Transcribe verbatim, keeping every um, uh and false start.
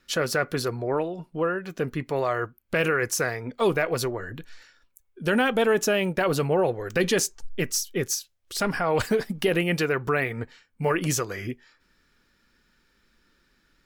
shows up as a moral word, then people are better at saying, oh, that was a word. They're not better at saying that was a moral word. They just, it's it's somehow getting into their brain more easily.